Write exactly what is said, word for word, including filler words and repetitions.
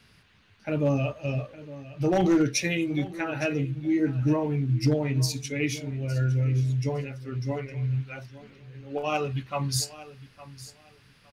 kind of a, a the longer the chain, you kind of had a weird growing join situation where there's join after join, and that, in a while it becomes